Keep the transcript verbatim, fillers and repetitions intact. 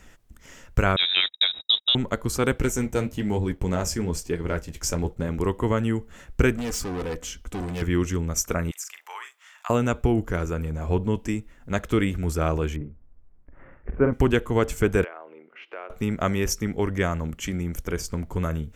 Práve ako sa reprezentanti mohli po násilnostiach vrátiť k samotnému rokovaniu, predniesol reč, ktorú nevyužil na stranický boj, ale na poukázanie na hodnoty, na ktorých mu záleží. Chcem poďakovať federálnym, štátnym a miestnym orgánom činným v trestnom konaní